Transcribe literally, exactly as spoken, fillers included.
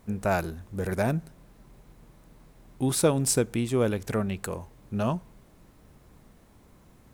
dental, ¿verdad? Usa un cepillo electrónico, ¿no?